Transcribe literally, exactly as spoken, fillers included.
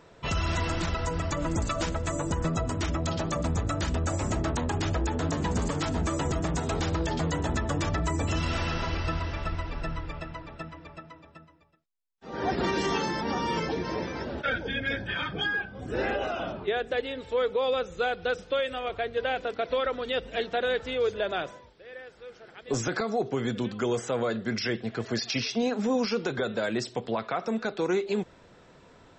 И отдадим свой голос за достойного кандидата, которому нет альтернативы для нас. За кого поведут голосовать бюджетников из Чечни, вы уже догадались по плакатам, которые им